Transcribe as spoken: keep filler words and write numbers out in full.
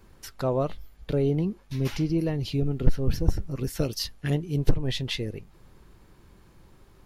cover training, material and human resources, research, and information sharing.